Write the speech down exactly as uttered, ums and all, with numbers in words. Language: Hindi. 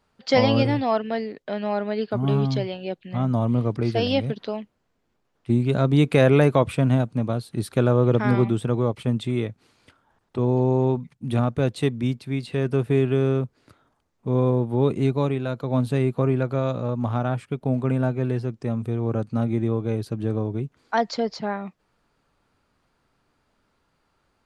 चलेंगे ना, और नॉर्मल नॉर्मली कपड़े भी हाँ चलेंगे हाँ, अपने। नॉर्मल कपड़े ही सही है चलेंगे। फिर तो। ठीक है, अब ये केरला एक ऑप्शन है अपने पास, इसके अलावा अगर अपने को हाँ। दूसरा कोई ऑप्शन चाहिए तो जहाँ पे अच्छे बीच बीच है तो फिर वो वो एक और इलाका कौन सा है? एक और इलाका अ, महाराष्ट्र के कोंकण इलाके ले सकते हैं हम, फिर वो रत्नागिरी हो गया, ये सब जगह हो गई। अच्छा अच्छा।